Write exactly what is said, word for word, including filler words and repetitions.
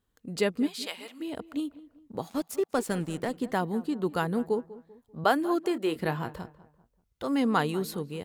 जब मैं शहर में अपनी बहुत सी पसंदीदा किताबों की दुकानों को बंद होते देख रहा था तो मैं मायूस हो गया।